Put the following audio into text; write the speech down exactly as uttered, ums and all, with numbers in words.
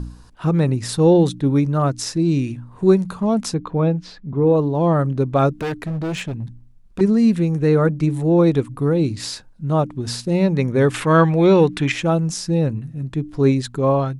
How many souls do we not see who in consequence grow alarmed about their condition, believing they are devoid of grace, notwithstanding their firm will to shun sin and to please God?